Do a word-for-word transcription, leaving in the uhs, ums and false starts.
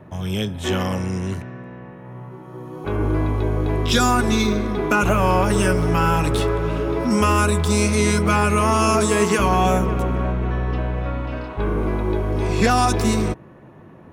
آیه جان جانی برای مرگ، مرگی برای یاد، یادی